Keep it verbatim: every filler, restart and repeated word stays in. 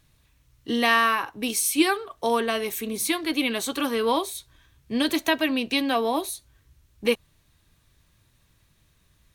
la visión o la definición que tienen los otros de vos no te está permitiendo a vos